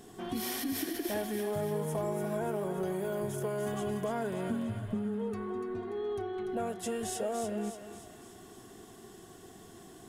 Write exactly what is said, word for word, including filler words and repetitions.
Have you ever fallen head over heels for somebody? Not just some.